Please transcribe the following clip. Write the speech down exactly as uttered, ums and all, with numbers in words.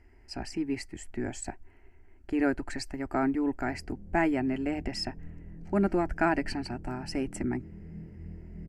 sivistystyössä, kirjoituksesta, joka on julkaistu Päijänne-lehdessä vuonna tuhatkahdeksansataaseitsemän.